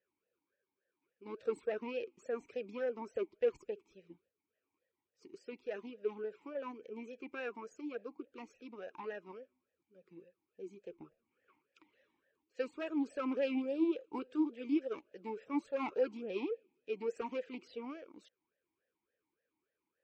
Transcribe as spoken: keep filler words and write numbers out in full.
Notre soirée s'inscrit bien dans cette perspective. Ceux qui arrivent vers le fond, alors n'hésitez pas à avancer, il y a beaucoup de place libre à l'avant, donc euh, n'hésitez pas. Ce soir, nous sommes réunis autour du livre de François Audier et de sa réflexion